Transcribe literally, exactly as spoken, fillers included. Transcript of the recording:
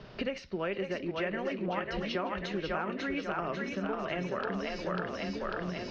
Could exploit is that you generally want to jump to the boundaries of symbols and words.